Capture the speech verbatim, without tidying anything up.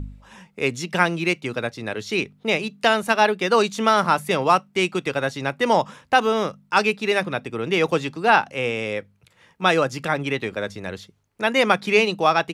えー、時間切れっていう形になるし、ね、一旦下がるけどいちまんはっせんを割っていくっていう形になっても多分上げきれなくなってくるんで、横軸が、えー、まあ要は時間切れという形になるし。なんで、まあ綺麗にこう上がって